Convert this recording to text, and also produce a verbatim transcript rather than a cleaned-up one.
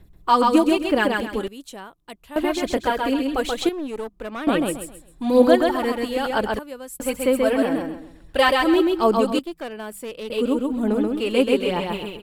औद्योगिक क्रांतीपूर्वीच्या अठराव्या शतकातील पश्चिम युरोपप्रमाणेच मोगल भारतीय अर्थव्यवस्थेचे वर्णन प्राथमिक औद्योगिकीकरणाचे एक रूप म्हणून केले गेले आहे.